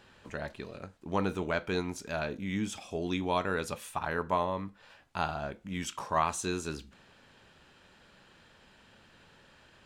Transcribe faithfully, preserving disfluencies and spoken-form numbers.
Dracula. One of the weapons, uh, you use holy water as a firebomb, uh, use crosses as